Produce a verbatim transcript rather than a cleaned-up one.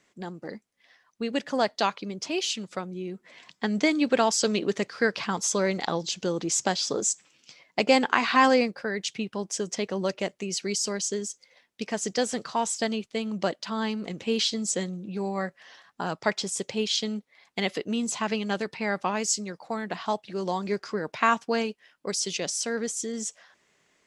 number. We would collect documentation from you, and then you would also meet with a career counselor and eligibility specialist. Again, I highly encourage people to take a look at these resources because it doesn't cost anything but time and patience and your uh, participation. And if it means having another pair of eyes in your corner to help you along your career pathway or suggest services,